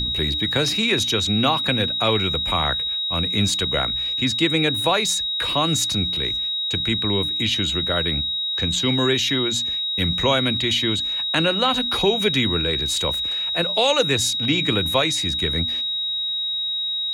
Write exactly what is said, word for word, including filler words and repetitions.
please, because he is just knocking it out of the park on Instagram. He's giving advice constantly to people who have issues regarding consumer issues, employment issues, and a lot of COVID-y related stuff. And all of this legal advice he's giving